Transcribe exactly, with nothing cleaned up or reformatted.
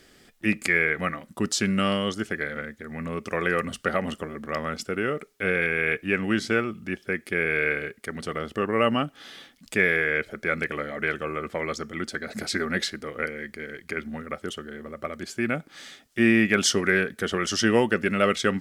Y que, bueno, Kutsin nos dice que, que bueno, de troleo nos pegamos con el programa exterior. Eh, y en Whistle dice que, que muchas gracias por el programa, que efectivamente que lo de Gabriel con el Fábulas de Peluche, que, que ha sido un éxito, eh, que, que es muy gracioso, que va para la piscina. Y que, el sobre, que sobre el Sushi Go, que tiene la versión